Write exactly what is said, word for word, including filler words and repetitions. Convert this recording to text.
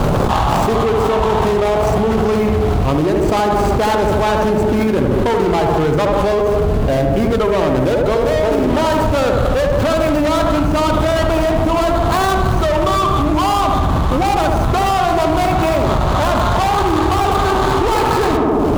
Secret Circle came out smoothly on the inside, status flashing speed, and Bodemeister is up close and eager to run. And there goes Bodemeister. It's turning the Arkansas Derby into an absolute romp. What a star in the making as Bodemeister crushes